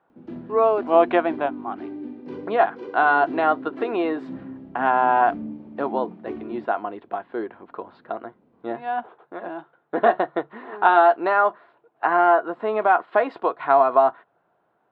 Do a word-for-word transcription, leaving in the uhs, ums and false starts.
Roads. We're giving them money. Yeah. Uh, now, the thing is, uh, it, well, they can use that money to buy food, of course, can't they? Yeah. Yeah. Yeah. uh, now, uh, the thing about Facebook, however,